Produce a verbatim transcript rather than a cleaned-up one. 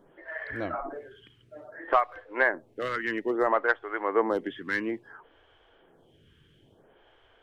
Ναι. Θα, ναι, τώρα ο Γενικός Γραμματέας στο Δήμο εδώ μου επισημαίνει